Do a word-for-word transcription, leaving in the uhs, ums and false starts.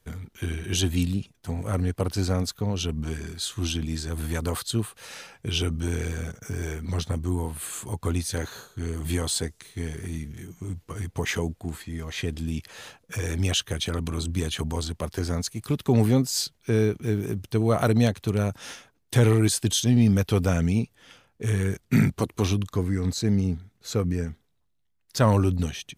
żywili tą armię partyzancką, żeby służyli za wywiadowców, żeby można było w okolicach wiosek, posiołków i osiedli mieszkać albo rozbijać obozy partyzanckie. Krótko mówiąc, to była armia, która terrorystycznymi metodami podporządkowującymi sobie całą ludność